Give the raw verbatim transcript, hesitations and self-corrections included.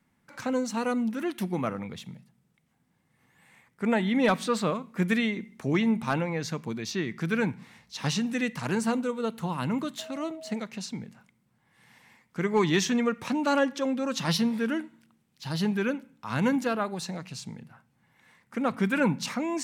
하는 사람들을 두고 말하는 것입니다. 그러나 이미 앞서서 그들이 보인 반응에서 보듯이 그들은 자신들이 다른 사람들보다 더 아는 것처럼 생각했습니다. 그리고 예수님을 판단할 정도로 자신들을, 자신들은 아는 자라고 생각했습니다. 그러나 그들은 창세